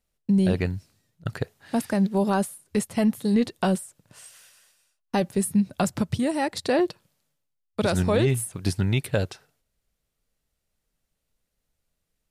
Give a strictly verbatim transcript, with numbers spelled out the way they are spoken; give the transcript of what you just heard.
Nee. Eugen. Okay. Ich weiß gar nicht, woraus ist Hänsel nicht aus Halbwissen, aus Papier hergestellt? Oder das aus Holz? Nie, ich habe das noch nie gehört.